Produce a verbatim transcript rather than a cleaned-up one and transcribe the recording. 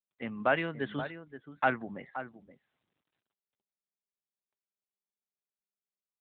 en varios de sus, varios de sus álbumes. álbumes.